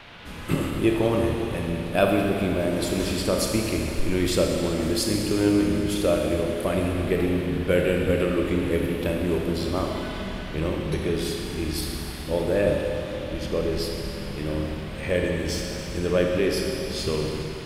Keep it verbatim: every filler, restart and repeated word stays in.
ये कौन है? And average looking man, as soon as he starts speaking, you know, you start wanting listening to him, and you start, you know, finding him getting better and better looking every time he opens his mouth, you know, because he's all there. He's got his, you know, head in his in the right place. So